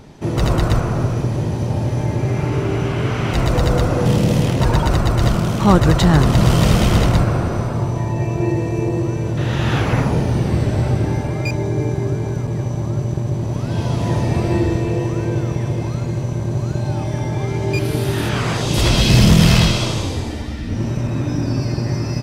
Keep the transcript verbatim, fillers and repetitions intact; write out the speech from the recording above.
Pod return.